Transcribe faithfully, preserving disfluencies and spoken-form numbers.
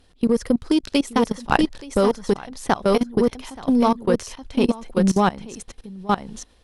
He was completely satisfied, both with himself and with Captain Lockwood's taste in wines.